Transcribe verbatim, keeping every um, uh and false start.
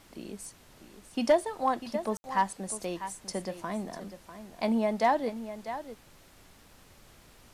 these. He doesn't want he people's doesn't past want mistakes, past mistakes to define them, to define them. and he undoubted, and he undoubted